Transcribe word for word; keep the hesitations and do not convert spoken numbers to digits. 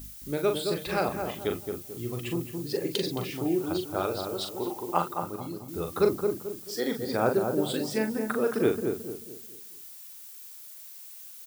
مےٚ گوٚو سٮ۪ٹھاہ مُشکِل یہِ وٕچھُن زِ أکِس مشہوٗر ہسپتالس منٛز کوٚرُکھ اکھ مریض دٲخل صرف زیادٕ پونٛسہٕ زیننہٕ خٲطرٕ